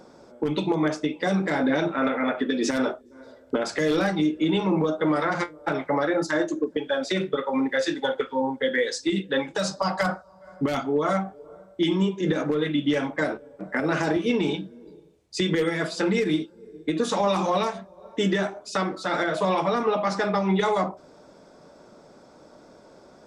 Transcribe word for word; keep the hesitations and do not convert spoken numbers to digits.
untuk memastikan keadaan anak-anak kita di sana. Nah, sekali lagi, ini membuat kemarahan. Kemarin saya cukup intensif berkomunikasi dengan Ketua Umum P B S I, dan kita sepakat bahwa ini tidak boleh didiamkan. Karena hari ini, si B W F sendiri itu seolah-olah tidak, seolah-olah melepaskan tanggung jawab.